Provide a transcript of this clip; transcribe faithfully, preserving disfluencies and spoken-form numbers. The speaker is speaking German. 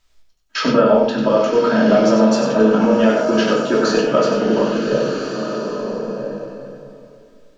Schon bei Raumtemperatur kann ein langsamer Zerfall in Ammoniak-Kohlenstoffdioxid im Wasser beobachtet werden.